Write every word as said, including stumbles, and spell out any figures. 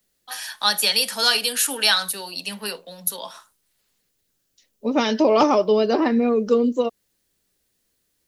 啊，简历投到一定数量就一定会有工作。我反正投了好多，都还没有工作。